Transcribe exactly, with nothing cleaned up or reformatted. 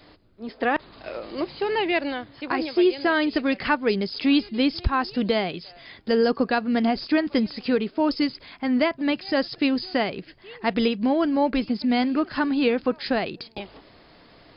I see signs of recovery in the streets these past two days. The local government has strengthened security forces, and that makes us feel safe. I believe more and more businessmen will come here for trade.